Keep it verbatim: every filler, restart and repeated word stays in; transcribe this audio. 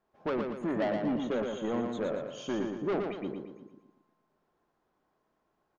为自然预设使用者是右撇。